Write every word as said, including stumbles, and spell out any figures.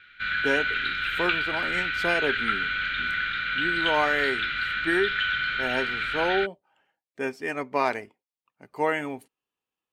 that floats on the inside of you. You are a spirit that has a soul that's in a body. According